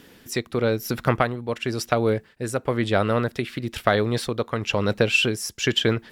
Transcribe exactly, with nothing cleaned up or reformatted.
które w kampanii wyborczej zostały zapowiedziane. One w tej chwili trwają, nie są dokończone też z przyczyn